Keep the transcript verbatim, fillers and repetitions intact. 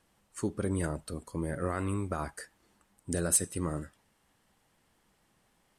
Fu premiato come running back della settimana.